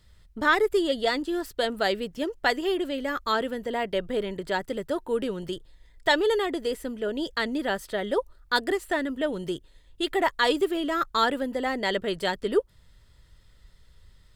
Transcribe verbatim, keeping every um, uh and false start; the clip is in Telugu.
భారతీయ యాంజియోస్పెర్మ్ వైవిధ్యం పదిహేడు వేల ఆరు వందల డబ్బై రెండు జాతులతో కూడి ఉంది, తమిళనాడు దేశంలోని అన్ని రాష్ట్రాల్లో అగ్రస్థానంలో ఉంది, ఇక్కడ ఐదు వేల ఆరు వందల నలభై జాతులు.